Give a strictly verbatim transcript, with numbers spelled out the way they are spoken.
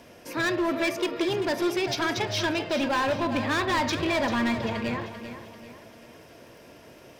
Khan roadways की तीन बसों से छियासठ श्रमिक परिवारों को बिहार राज्य के लिए रवाना किया गया।